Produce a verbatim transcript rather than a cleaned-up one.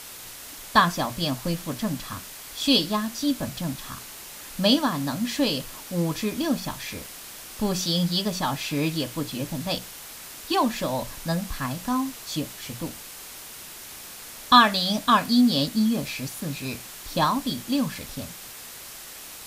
大小便恢复正常，血压基本正常，每晚能睡五至六小时，步行一个小时也不觉得累，右手能抬高九十度。二零二一年一月十四日，调理六十天。